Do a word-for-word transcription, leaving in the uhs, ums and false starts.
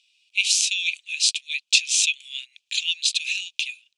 If so, you must wait till someone comes to help you.